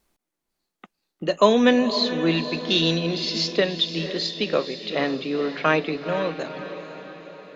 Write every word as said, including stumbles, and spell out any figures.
The omens will begin insistently to speak of it, and you'll try to ignore them.